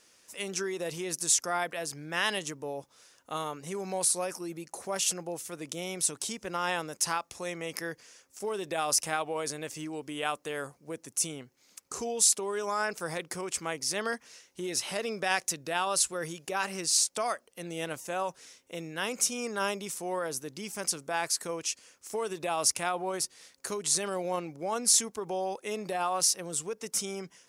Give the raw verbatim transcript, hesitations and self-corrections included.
injury that he has described as manageable. Um, he will most likely be questionable for the game, so keep an eye on the top playmaker for the Dallas Cowboys and if he will be out there with the team. Cool storyline for head coach Mike Zimmer. He is heading back to Dallas, where he got his start in the N F L in nineteen ninety-four as the defensive backs coach for the Dallas Cowboys. Coach Zimmer won one Super Bowl in Dallas and was with the team